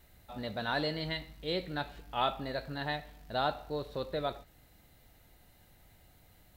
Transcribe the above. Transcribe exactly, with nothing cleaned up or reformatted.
आपने बना लेने हैं। एक नक्श आपने रखना है रात को सोते वक्त